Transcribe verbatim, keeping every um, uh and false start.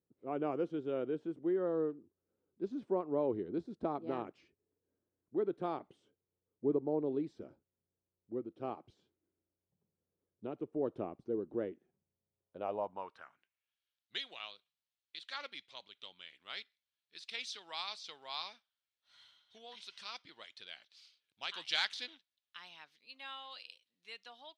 Oh no, this is uh, this is we are, this is front row here. This is top yeah. notch. We're the tops. We're the Mona Lisa. We're the tops. Not the Four Tops. They were great, and I love Motown. Meanwhile, it's got to be public domain, right? Is Que Sera Sera? Who owns the copyright to that? Michael I, Jackson? I have, you know, the the whole